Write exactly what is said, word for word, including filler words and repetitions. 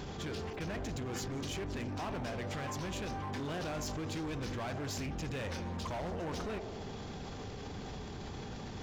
Just connected to a smooth shifting automatic transmission. Let us put you in the driver's seat today. Call or click